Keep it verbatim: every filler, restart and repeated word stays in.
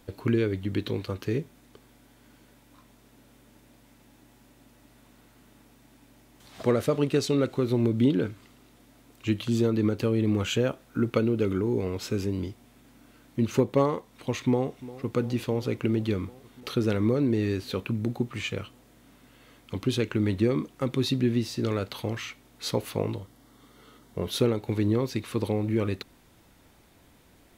à couler avec du béton teinté. Pour la fabrication de la cloison mobile, j'ai utilisé un des matériaux les moins chers, le panneau d'agglo en seize virgule cinq. Une fois peint, franchement, je vois pas de différence avec le médium. Très à la mode, mais surtout beaucoup plus cher. En plus, avec le médium, impossible de visser dans la tranche sans fendre. Bon, le seul inconvénient, c'est qu'il faudra enduire les